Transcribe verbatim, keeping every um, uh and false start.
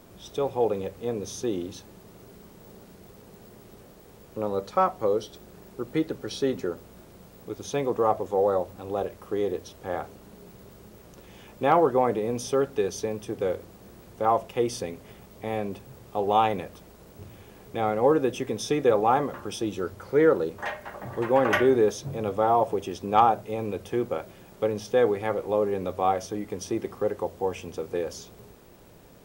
still holding it in the C's. And on the top post, repeat the procedure with a single drop of oil and let it create its path. Now we're going to insert this into the valve casing and align it. Now, in order that you can see the alignment procedure clearly, we're going to do this in a valve which is not in the tuba, but instead we have it loaded in the vise so you can see the critical portions of this.